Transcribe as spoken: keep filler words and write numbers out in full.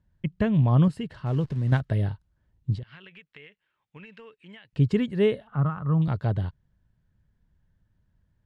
ᱢᱤᱫᱴᱟᱝ ᱢᱟᱱᱚᱥᱤक ᱦᱟᱞᱚᱛ ᱢᱮᱱᱟᱜ ᱛᱟᱭᱟ ᱡᱟᱦᱟᱸ ᱞᱟᱹᱜᱤᱫ ᱛᱮ ᱩᱱᱤ ᱫᱚ ᱤᱧᱟᱹᱜ ᱠᱤᱪᱨᱤᱡ ᱨᱮ ᱟᱨᱟᱜ ᱨᱚᱝ ᱟᱠᱟᱫᱟ ᱾